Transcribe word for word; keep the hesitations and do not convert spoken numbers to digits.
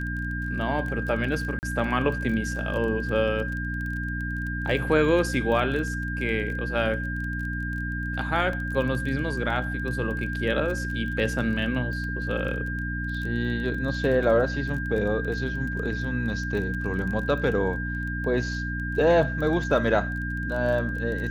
No, pero también es porque está mal optimizado. O sea, hay juegos iguales que, o sea, ajá, con los mismos gráficos o lo que quieras y pesan menos. O sea, sí, yo no sé, la verdad sí es un pedo, eso es un, es un este problemota, pero pues eh, me gusta, mira, eh,